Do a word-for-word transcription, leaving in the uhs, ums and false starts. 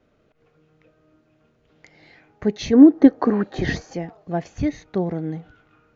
почему ты крутишься во все стороны